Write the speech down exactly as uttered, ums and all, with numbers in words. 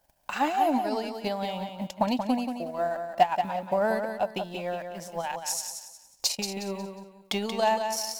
I am really feeling in twenty twenty-four that my word of the year is less. To do less,